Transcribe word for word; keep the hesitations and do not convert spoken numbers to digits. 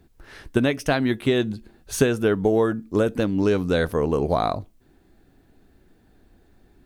The next time your kid says they're bored, let them live there for a little while.